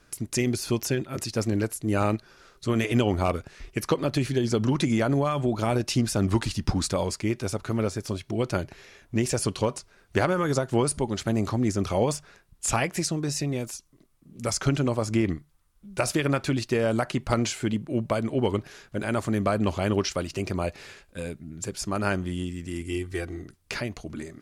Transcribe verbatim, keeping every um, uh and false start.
zehn bis vierzehn, als ich das in den letzten Jahren so in Erinnerung habe. Jetzt kommt natürlich wieder dieser blutige Januar, wo gerade Teams dann wirklich die Puste ausgeht. Deshalb können wir das jetzt noch nicht beurteilen. Nichtsdestotrotz, wir haben ja immer gesagt, Wolfsburg und Schwenningen kommen, die sind raus. Zeigt sich so ein bisschen jetzt, das könnte noch was geben. Das wäre natürlich der Lucky Punch für die beiden Oberen, wenn einer von den beiden noch reinrutscht, weil ich denke mal, äh, selbst Mannheim wie die D E G werden kein Problem